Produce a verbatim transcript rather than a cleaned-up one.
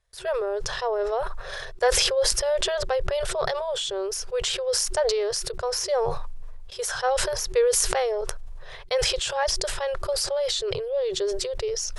remembered, however, that he was tortured by painful emotions, which he was studious to conceal. His health and spirits failed, and he tried to find consolation in religious duties,